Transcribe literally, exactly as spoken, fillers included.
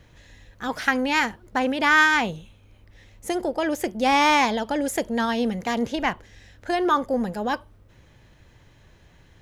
เอาครั้งเนี้ยไปไม่ได้ซึ่งกูก็รู้สึกแย่แล้วก็รู้สึกนอยเหมือนกันที่แบบเพื่อนมองกูเหมือนกับว่า